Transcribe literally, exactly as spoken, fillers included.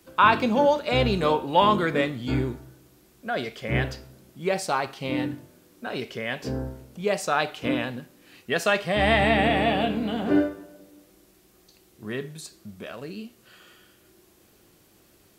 I can hold any note longer than you. No, you can't. Yes, I can. No, you can't. Yes, I can. Yes, I can. Ribs, belly.